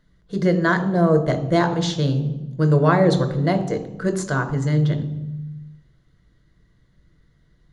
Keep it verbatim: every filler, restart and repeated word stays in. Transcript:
He did not know that that machine, when the wires were connected, could stop his engine.